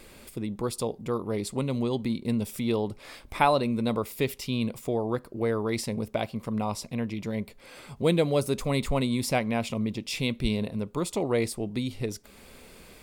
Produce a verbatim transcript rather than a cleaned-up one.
for the Bristol Dirt Race. Wyndham will be in the field, piloting the number fifteen for Rick Ware Racing with backing from N O S Energy Drink. Wyndham was the twenty twenty U S A C National Midget Champion, and the Bristol race will be his